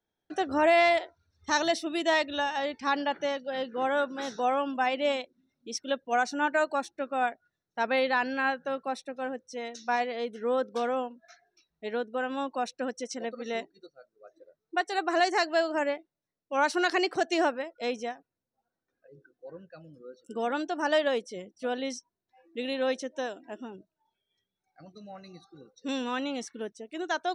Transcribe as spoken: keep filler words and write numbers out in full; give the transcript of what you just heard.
তো ঘরে থাকলে সুবিধা, এগুলো এই ঠান্ডাতে গরমে গরম বাইরে স্কুলে পড়াশোনাটাও কষ্টকর, তারপরে এই রান্না তো কষ্টকর হচ্ছে, বাইরে এই রোদ গরম, এই রোদ গরমেও কষ্ট হচ্ছে ছেলেপিলে। বাচ্চারা ভালোই থাকবে ঘরে, পড়াশোনা খানি ক্ষতি হবে এই যা। গরম কেমন রয়েছে? গরম তো ভালোই রয়েছে, চল্লিশ ডিগ্রি রয়েছে তো এখন। এখন তো মর্নিং স্কুল হচ্ছে। হুম মর্নিং স্কুল হচ্ছে, কিন্তু তাতেও